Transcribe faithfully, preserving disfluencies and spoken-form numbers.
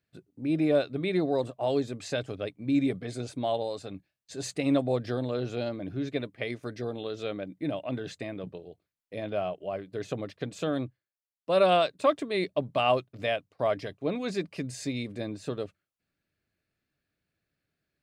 media, the media world's always obsessed with like media business models and sustainable journalism and who's going to pay for journalism, and, you know, understandable, and uh, why there's so much concern. But uh, talk to me about that project. When was it conceived, and sort of